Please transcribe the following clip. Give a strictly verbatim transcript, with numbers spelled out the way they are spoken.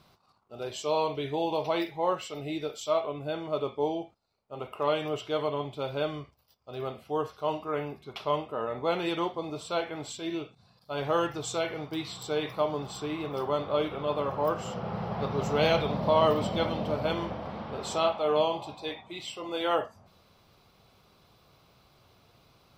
And I saw, and behold, a white horse, and he that sat on him had a bow, and a crown was given unto him, and he went forth conquering to conquer. And when he had opened the second seal, I heard the second beast say, Come and see. And there went out another horse that was red, and power was given to him that sat thereon to take peace from the earth.